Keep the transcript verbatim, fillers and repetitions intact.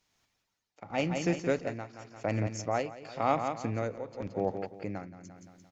Vereinzelt wird er nach seinem Zweig Graf zu Neu-Ortenburg genannt.